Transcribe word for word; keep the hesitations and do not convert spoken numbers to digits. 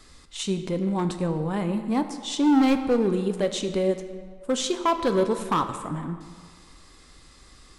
She didn't want to go away, yet she made believe that she did, for she hopped a little farther from him.